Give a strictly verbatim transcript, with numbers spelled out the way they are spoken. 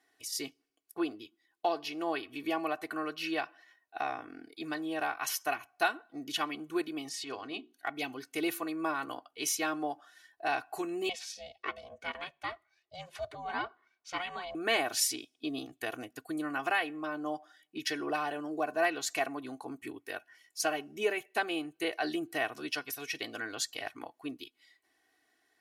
Quindi oggi noi viviamo la tecnologia um, in maniera astratta, diciamo in due dimensioni, abbiamo il telefono in mano e siamo uh, connessi ad internet. In futuro saremo immersi in internet, quindi non avrai in mano il cellulare o non guarderai lo schermo di un computer, sarai direttamente all'interno di ciò che sta succedendo nello schermo. Quindi